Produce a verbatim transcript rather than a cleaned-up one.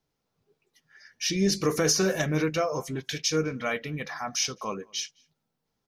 She is Professor Emerita of Literature and Writing at Hampshire College.